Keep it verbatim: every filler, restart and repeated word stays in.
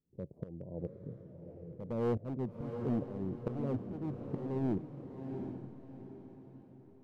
Plattform bearbeiten. Dabei handelt es sich um ein Online-Training